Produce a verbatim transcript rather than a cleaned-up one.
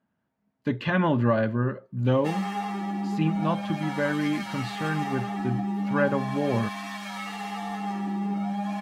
The camel-driver, though, seemed not to be very concerned with the threat of war.